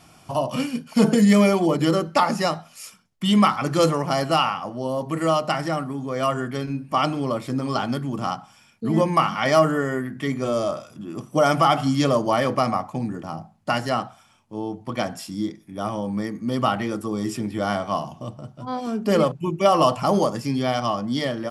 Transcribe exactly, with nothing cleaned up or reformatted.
哦，因为我觉得大象比马的个头儿还大，我不知道大象如果要是真发怒了，谁能拦得住它？如果嗯，马要是这个呃忽然发脾气了，我还有办法控制它。大象我不敢骑，然后没没把这个作为兴趣爱好。哦，对了，对。不不要老谈我的兴趣爱好，你也了。